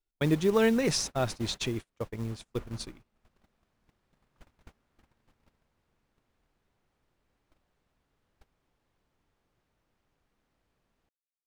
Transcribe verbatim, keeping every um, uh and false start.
When did you learn this? Asked his chief, dropping his flippancy.